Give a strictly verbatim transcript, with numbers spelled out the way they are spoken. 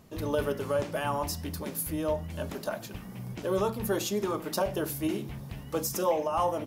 and delivered the right balance between feel and protection. They were looking for a shoe that would protect their feet, but still allow them